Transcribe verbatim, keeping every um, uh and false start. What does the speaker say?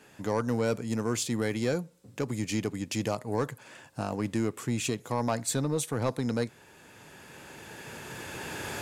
Gardner Webb University Radio, W G W G dot org. Uh, we do appreciate Carmike Cinemas for helping to make